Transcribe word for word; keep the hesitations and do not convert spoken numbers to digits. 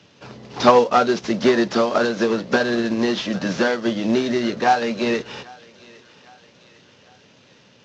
Told others to get it, told others it was better than this, you deserve it, you need it, you gotta get it.